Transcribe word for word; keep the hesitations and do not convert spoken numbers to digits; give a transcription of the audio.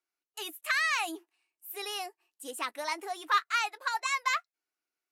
It's time！ 司令，接下格兰特一发爱的炮弹吧！